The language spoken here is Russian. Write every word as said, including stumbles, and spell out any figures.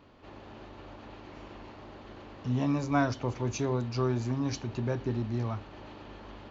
я не знаю что случилось джой извини что тебя перебила